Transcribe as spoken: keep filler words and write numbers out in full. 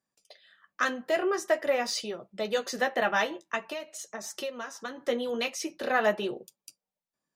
En termes de creació de llocs de treball, aquests esquemes van tenir un èxit relatiu.